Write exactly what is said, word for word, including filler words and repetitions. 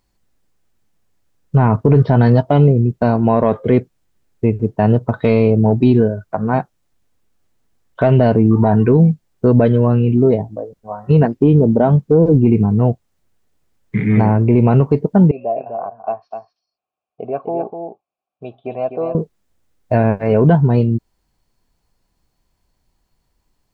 Nah, aku rencananya kan ini ke mau road trip, ceritanya pakai mobil karena kan dari Bandung ke Banyuwangi dulu ya. Banyuwangi nanti nyebrang ke Gilimanuk. Nah, Mm-mm. Gilimanuk itu kan di daerah atas. Jadi aku mikirnya tuh eh, ya udah main